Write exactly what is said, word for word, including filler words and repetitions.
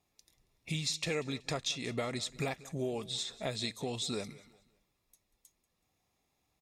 He's terribly touchy about his black wards, as he calls them.